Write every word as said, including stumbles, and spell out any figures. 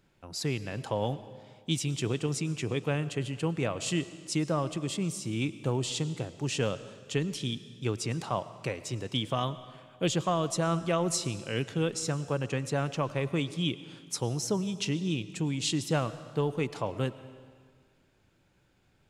两岁男童。疫情指挥中心指挥官陈时中表示，接到这个讯息都深感不舍，整体有检讨改进的地方。二十号将邀请儿科相关的专家召开会议，从送医指引、注意事项都会讨论。